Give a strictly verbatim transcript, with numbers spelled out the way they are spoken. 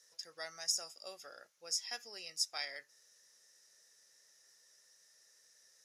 to run myself over was heavily inspired